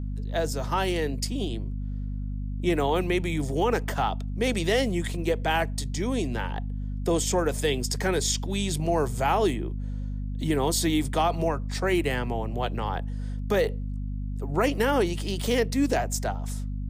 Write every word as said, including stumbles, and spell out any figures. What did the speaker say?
as a high-end team, you know, and maybe you've won a cup, maybe then you can get back to doing that, those sort of things, to kind of squeeze more value, you know, so you've got more trade ammo and whatnot. But right now, you, you can't do that stuff.